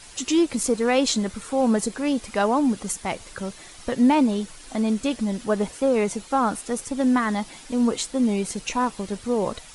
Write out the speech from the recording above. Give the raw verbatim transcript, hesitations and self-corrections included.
To due consideration, the performers agreed to go on with the spectacle, but many and indignant were the theories advanced as to the manner in which the news had travelled abroad.